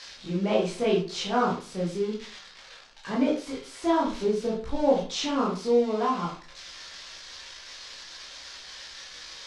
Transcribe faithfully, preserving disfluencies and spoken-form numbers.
You may say chance, says he, and it's itself is a poor chance all out.